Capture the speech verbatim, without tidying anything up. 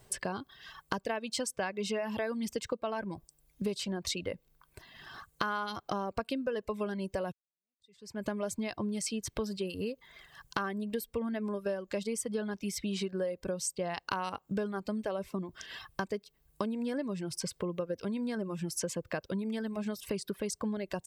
a tráví čas tak, že hrajou městečko Palermo, většina třídy. A, a pak jim byly povolený telefony. Přišli jsme tam vlastně o měsíc později a nikdo spolu nemluvil, každý seděl na té svý židli prostě a byl na tom telefonu. A teď oni měli možnost se spolu bavit, oni měli možnost se setkat, oni měli možnost face to face komunikace,